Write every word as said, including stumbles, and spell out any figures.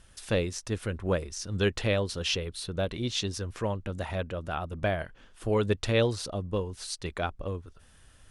face different ways, and their tails are shaped so that each is in front of the head of the other bear, for the tails of both stick up over them.